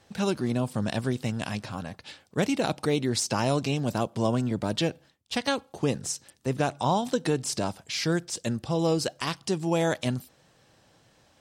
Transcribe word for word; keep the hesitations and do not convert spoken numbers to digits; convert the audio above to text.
Pellegrino from Everything Iconic. Ready to upgrade your style game without blowing your budget? Check out Quince. They've got all the good stuff, shirts and polos, activewear, and